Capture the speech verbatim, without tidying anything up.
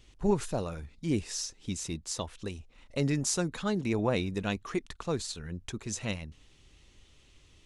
"Poor fellow, yes," he said softly, and in so kindly a way that I crept closer and took his hand.